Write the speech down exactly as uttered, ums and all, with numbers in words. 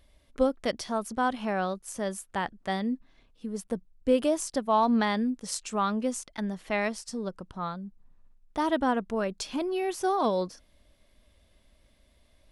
book that tells about Harold says that then he was the biggest of all men, the strongest and the fairest to look upon. That about a boy ten years old.